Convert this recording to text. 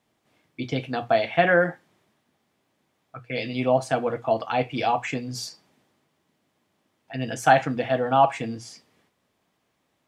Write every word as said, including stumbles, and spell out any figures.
be taken up by a header. Okay, and then you'd also have what are called I P options. And then aside from the header and options,